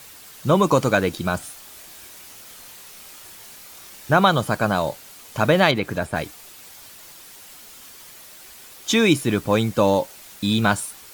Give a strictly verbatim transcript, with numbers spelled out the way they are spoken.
飲むことができます。生の魚を食べないでください。注意するポイントを言います。